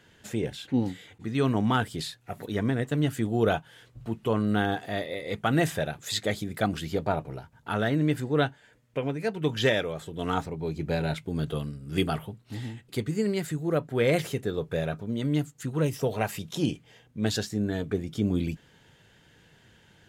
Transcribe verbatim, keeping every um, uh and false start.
Mm. Επειδή ο νομάρχης για μένα ήταν μια φιγούρα που τον ε, ε, επανέφερα. Φυσικά έχει δικά μου στοιχεία πάρα πολλά. Αλλά είναι μια φιγούρα πραγματικά που τον ξέρω αυτόν τον άνθρωπο εκεί πέρα, ας πούμε, τον δήμαρχο. Mm-hmm. Και επειδή είναι μια φιγούρα που έρχεται εδώ πέρα, μια, μια φιγούρα ηθογραφική μέσα στην ε, παιδική μου ηλικία.